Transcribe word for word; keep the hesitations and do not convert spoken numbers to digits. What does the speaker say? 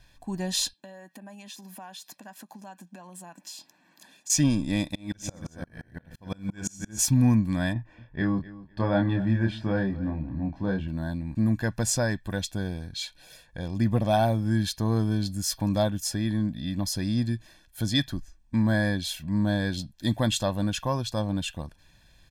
curas, uh, também as levaste para a Faculdade de Belas Artes. Sim, é, é engraçado. É, falando desse, desse mundo, não é? Eu, eu toda a minha vida estudei num, num colégio, não é? Nunca passei por estas uh, liberdades todas de secundário, de sair e não sair. Fazia tudo. Mas, mas enquanto estava na escola, estava na escola.